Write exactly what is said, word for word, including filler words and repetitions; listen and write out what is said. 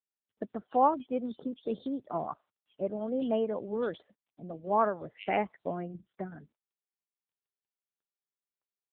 But the fog didn't keep the heat off. It only made it worse, and the water was fast going done.